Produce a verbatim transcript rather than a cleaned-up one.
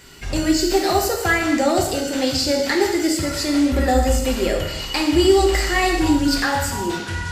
in which you can also find those information under the description below this video, and we will kindly reach out to you.